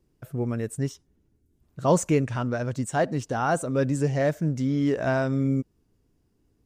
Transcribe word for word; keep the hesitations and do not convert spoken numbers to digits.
wo man jetzt nicht rausgehen kann, weil einfach die Zeit nicht da ist, aber diese Häfen, die ähm,